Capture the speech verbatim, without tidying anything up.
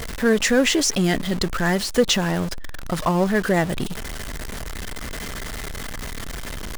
Her atrocious aunt had deprived the child of all her gravity.